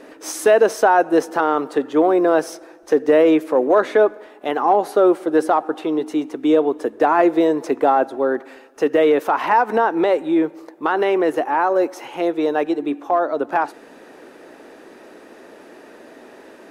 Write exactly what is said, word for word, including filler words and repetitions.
set aside this time to join us today for worship and also for this opportunity to be able to dive into God's Word today. If I have not met you, my name is Alex Heavy, and I get to be part of the pastor.